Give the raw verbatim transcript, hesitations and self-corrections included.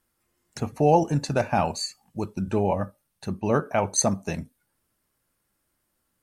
To fall into the house with the door, to blurt out something.